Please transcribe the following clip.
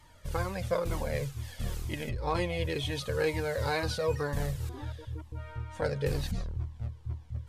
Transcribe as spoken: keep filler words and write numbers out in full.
Finally found a way. You need, all you need is just a regular I S O burner for the disc.